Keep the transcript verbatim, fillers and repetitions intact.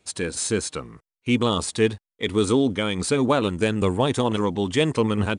justice system. He blasted, it was all going so well and then the Right Honourable Gentleman had